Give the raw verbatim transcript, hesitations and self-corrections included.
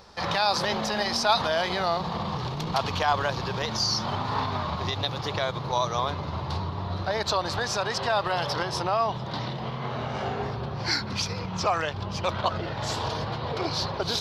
The car's venting, it's sat there, you know. Had the carburetor to bits, but it'd never tick over quite right. I hear Tony's missus had his carburetor to bits and all. Sorry, sorry. I just